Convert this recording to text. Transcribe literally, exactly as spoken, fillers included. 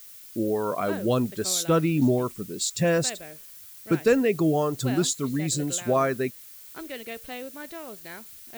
or I oh, wanted to study more for this test. Right. But then they go on to well, list the reasons why they... I'm going to go play with my dolls now.